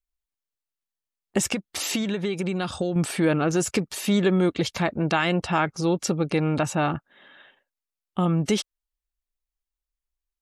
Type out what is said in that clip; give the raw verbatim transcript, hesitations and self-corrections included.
Es gibt viele Wege, die nach Rom führen. Also es gibt viele Möglichkeiten, deinen Tag so zu beginnen, dass er ähm, dich